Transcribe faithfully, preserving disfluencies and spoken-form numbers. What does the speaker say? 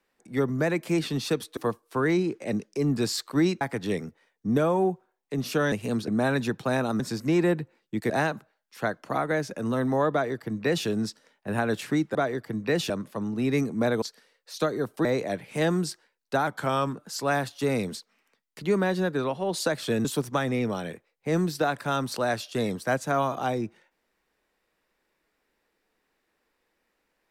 Your medication ships for free and in discreet packaging. No insurance claims and manage your plan on this is needed. You can app, track progress, and learn more about your conditions and how to treat about your condition from leading medical. Start your free at hims.com slash James. Could you imagine that? There's a whole section just with my name on it. hims.com slash James. That's how I